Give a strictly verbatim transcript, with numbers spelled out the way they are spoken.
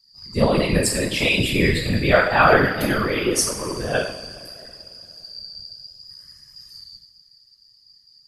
The only thing that's going to change here is going to be our outer and inner radius a little bit.